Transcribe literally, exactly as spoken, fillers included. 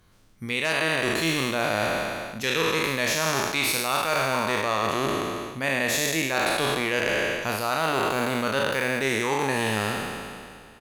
ਮੇਰਾ ਦਿਲ ਦੁਖੀ ਹੁੰਦਾ ਹੈ ਜਦੋਂ ਇੱਕ ਨਸ਼ਾ ਮੁਕਤੀ ਸਲਾਹਕਾਰ ਹੋਣ ਦੇ ਬਾਵਜੂਦ ਮੈਂ ਨਸ਼ੇ ਦੀ ਲੱਤ ਤੋਂ ਪੀੜਤ ਹਜ਼ਾਰਾਂ ਲੋਕਾਂ ਦੀ ਮਦਦ ਕਰਨ ਦੇ ਯੋਗ ਨਹੀਂ ਹਾਂ।